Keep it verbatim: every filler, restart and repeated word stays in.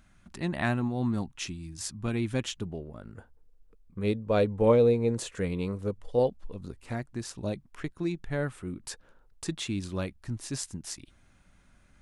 An animal milk cheese, but a vegetable one, made by boiling and straining the pulp of the cactus-like prickly pear fruit to cheese-like consistency.